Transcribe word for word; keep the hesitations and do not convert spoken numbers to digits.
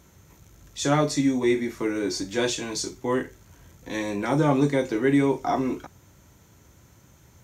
Shout out to you, Wavy, for the suggestion and support. And now that I'm looking at the video, I'm